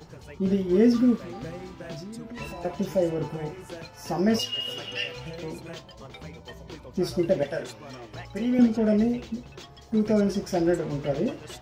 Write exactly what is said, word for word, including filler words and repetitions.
ఇది age group thirty five వరకు సమ్మెస్ తీసుకుంటే బెటర్. ప్రీమియం కూడా టూ థౌజండ్ సిక్స్ హండ్రెడ్ ఉంటుంది.